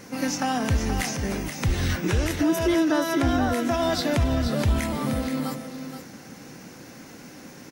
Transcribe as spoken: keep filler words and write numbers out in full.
मुस्लिम